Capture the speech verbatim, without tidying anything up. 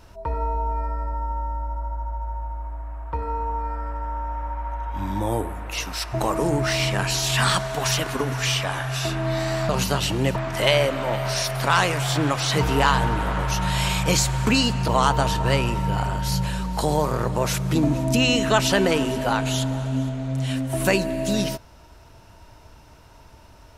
Mouchos, coruxas, sapos e bruxas, os das neptemos, traios nos sedianos, espírito a das veigas, corvos, pintigas e meigas, feitiços.